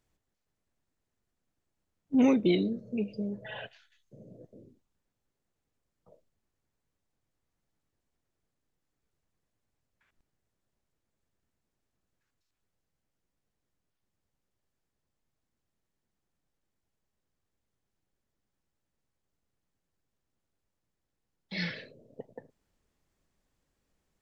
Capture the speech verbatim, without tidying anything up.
Muy bien, muy bien.